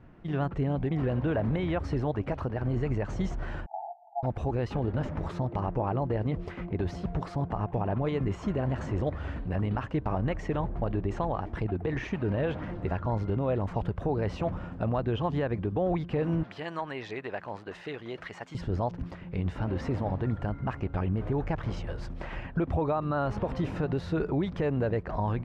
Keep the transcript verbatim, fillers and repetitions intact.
deux mille vingt et un deux mille vingt-deux, la meilleure saison des quatre derniers exercices, en progression de neuf pour cent par rapport à l'an dernier et de six pour cent par rapport à la moyenne des six dernières saisons. Une année marquée par un excellent mois de décembre après de belles chutes de neige, des vacances de Noël en forte progression, un mois de janvier avec de bons week-ends bien enneigés, des vacances de février très satisfaisantes et une fin de saison en demi-teinte marquée par une météo capricieuse. Le programme sportif de ce week-end avec en rugby